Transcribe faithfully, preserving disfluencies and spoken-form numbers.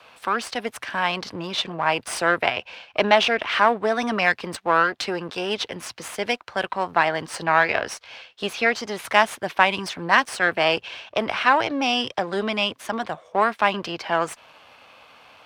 first of its kind nationwide survey. It measured how willing Americans were to engage in specific political violence scenarios. He's here to discuss the findings from that survey and how it may illuminate some of the horrifying details